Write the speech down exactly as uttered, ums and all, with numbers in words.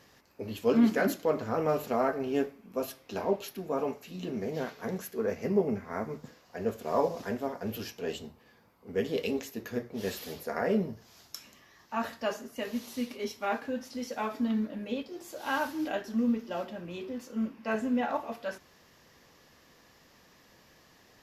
Und ich wollte dich ganz spontan mal fragen hier, was glaubst du, warum viele Männer Angst oder Hemmungen haben, eine Frau einfach anzusprechen? Und welche Ängste könnten das denn sein? Ach, das ist ja witzig. Ich war kürzlich auf einem Mädelsabend, also nur mit lauter Mädels, und da sind wir auch auf das